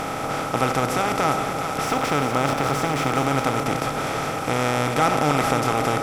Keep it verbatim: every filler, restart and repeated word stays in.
אבל אתה יוצר איתה סוג של מערכת יחסים שהיא לא באמת אמיתית. גם OnlyFans זה לא יותר